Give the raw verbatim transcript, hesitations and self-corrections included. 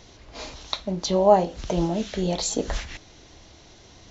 джой ты мой персик